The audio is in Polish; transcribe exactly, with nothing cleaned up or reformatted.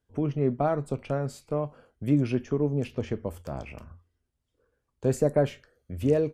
Później bardzo często w ich życiu również to się powtarza. To jest jakaś wielka